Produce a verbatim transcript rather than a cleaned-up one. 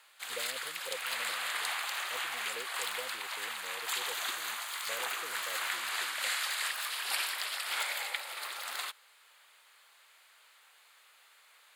ലാഭം പ്രധാനമാണെങ്കിലും അത് നിങ്ങളെ എല്ലാ ദിവസവും നേരത്തെ വരുത്തുകയും വളർച്ച ഉണ്ടാക്കുകയും ചെയ്യില്ല.